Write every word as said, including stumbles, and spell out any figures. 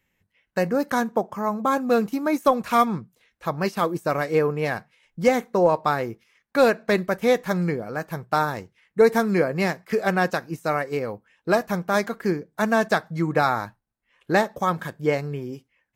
แต่ด้วยการปกครองบ้านเมืองที่ไม่ทรงธรรมทำให้ชาวอิสราเอลเนี่ยแยกตัวไปเกิดเป็นประเทศทางเหนือและทางใต้โดยทางเหนือเนี่ยคืออาณาจักรอิสราเอลและทางใต้ก็คืออาณาจักรยูดาห์และความขัดแย้งนี้